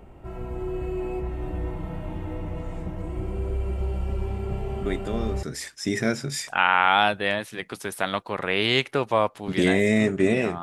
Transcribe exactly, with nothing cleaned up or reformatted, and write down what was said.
Lo y todo, socio. Sí, sabes, socio. Ah, déjenme decirle que ustedes están en lo correcto, papu. Bien, Bien, bien.